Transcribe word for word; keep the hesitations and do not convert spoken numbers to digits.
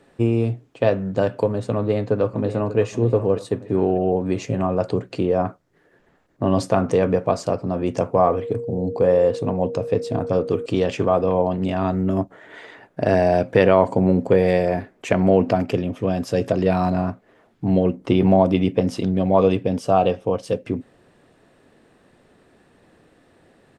Sì, cioè da come sono dentro, da come sono cresciuto, forse più vicino alla Turchia, nonostante io abbia passato una vita qua, perché comunque sono molto affezionato alla Turchia, ci vado ogni anno, eh, però comunque c'è molto anche l'influenza italiana, molti modi di pensare, il mio modo di pensare forse è più